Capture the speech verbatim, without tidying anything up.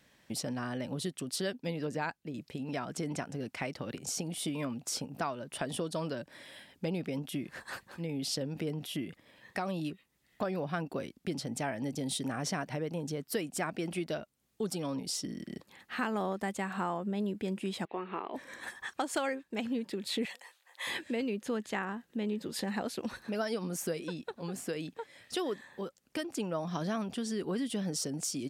女生拉拉链，我是主持人美女作家李屏瑶。今天讲这个开头有点心虚，因为我们请到了传说中的美女编剧、女神编剧，刚以关于我和鬼变成家人那件事拿下台北电影节最佳编剧的吴瑾蓉女士。 Hello 大家好，美女编剧小光好。哦、oh, sorry 美女主持人、美女作家、美女主持人还有什么？没关系，我们随意，我们随意。就我我跟瑾蓉好像就是我一直觉得很神奇，